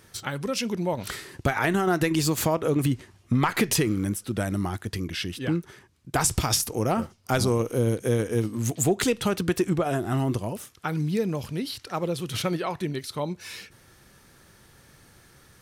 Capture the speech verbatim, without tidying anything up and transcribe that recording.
Einen wunderschönen guten Morgen. Bei Einhörner denke ich sofort irgendwie, Marketing nennst du deine Marketinggeschichten. Ja. Das passt, oder? Ja. Also, äh, äh, wo, wo klebt heute bitte überall ein Einhorn drauf? An mir noch nicht, aber das wird wahrscheinlich auch demnächst kommen.